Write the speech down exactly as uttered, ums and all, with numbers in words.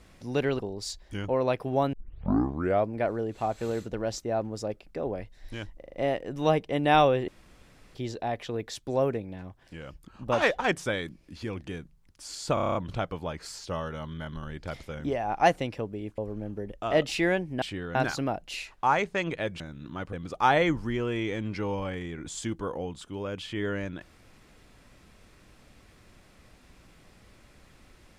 literally, yeah. or like one album got really popular, but the rest of the album was like, go away. Yeah. And, like, and now it, he's actually exploding now. Yeah. But I, I'd say he'll get some type of like stardom memory type thing. Yeah, I think he'll be well remembered. Uh, Ed Sheeran, not, Sheeran. not no. so much. I think Ed Sheeran, my problem is I really enjoy super old school Ed Sheeran.